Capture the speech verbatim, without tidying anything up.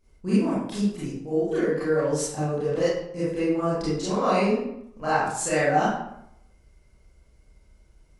We won't keep the older girls out of it if they want to join, laughed Sarah.